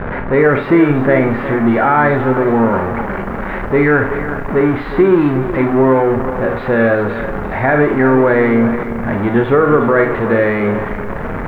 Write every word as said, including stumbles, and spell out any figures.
They are seeing things through the eyes of the world. They are they see a world that says, have it your way, and you deserve a break today,